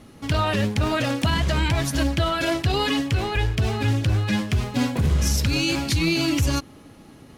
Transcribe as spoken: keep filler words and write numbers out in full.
Дура, дура, потому что дура, дура, дура, дура, дура. Sweet dreams of